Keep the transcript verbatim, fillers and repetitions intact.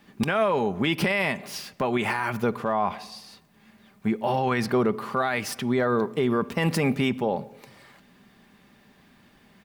No, we can't, but we have the cross. We always go to Christ. We are a repenting people.